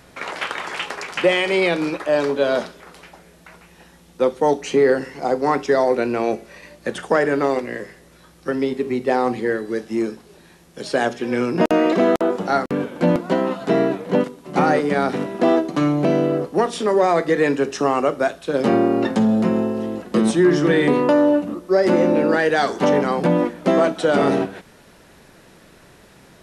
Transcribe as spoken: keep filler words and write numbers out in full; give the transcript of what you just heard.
Danny and, and uh, the folks here, I want you all to know it's quite an honor for me to be down here with you this afternoon. Um, I, uh, once in a while, get into Toronto, but uh, it's usually right in and right out, you know. But uh,